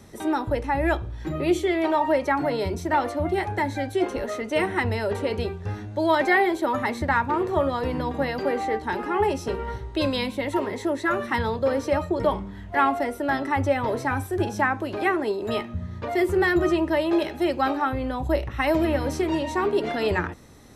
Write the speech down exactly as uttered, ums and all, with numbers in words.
新闻会太热，于是运动会将会延期到秋天，但是具体的时间还没有确定。不过詹仁雄还是大方透露，运动会会是团康类型，避免选手们受伤，还能多一些互动，让粉丝们看见偶像私底下不一样的一面。粉丝们不仅可以免费观看运动会，还会有限定商品可以拿。